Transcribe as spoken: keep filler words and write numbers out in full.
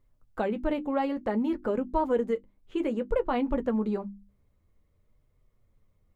கழிப்பறை குழாயில் தண்ணீர் கருப்பா வருது. இதை எப்படி பயன்படுத்த முடியும்?